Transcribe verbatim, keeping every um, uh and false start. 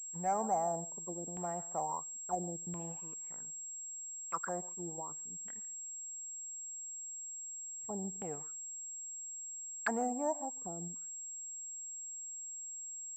No man to belittle my soul by making me hate him. Booker T. Washington. twenty-two. A new year has come.